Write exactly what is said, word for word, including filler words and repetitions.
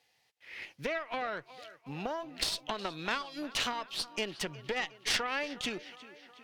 There are monks on the mountaintops in Tibet trying to